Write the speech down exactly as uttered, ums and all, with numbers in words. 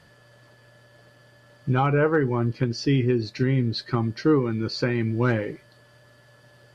Not everyone can see his dreams come true in the same way.